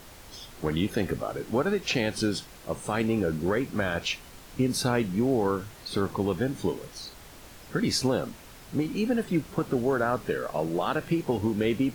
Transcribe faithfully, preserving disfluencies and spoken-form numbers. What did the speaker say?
When you think about it, what are the chances of finding a great match inside your circle of influence? Pretty slim. I mean, even if you put the word out there, a lot of people who may be